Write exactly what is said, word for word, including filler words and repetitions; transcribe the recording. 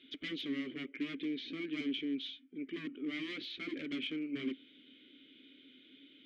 Responsible for creating cell junctions include various cell adhesion molecules.